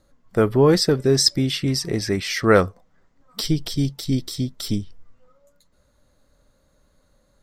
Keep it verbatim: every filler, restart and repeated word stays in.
The voice of this species is a shrill "kee-kee-kee-kee-kee".